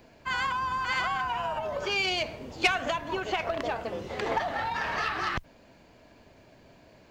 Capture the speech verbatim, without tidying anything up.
Ці, я заб'ю, ще кончатиму.